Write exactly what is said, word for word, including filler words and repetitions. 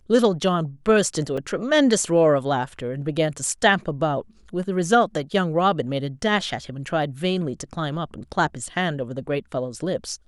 Little John burst into a tremendous roar of laughter and began to stamp about, with the result that young Robin made a dash at him and tried vainly to climb up and clap his hand over the great fellow's lips.